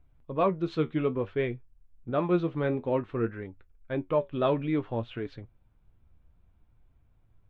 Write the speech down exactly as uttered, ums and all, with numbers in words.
About the circular buffet, numbers of men called for a drink and talked loudly of horse racing.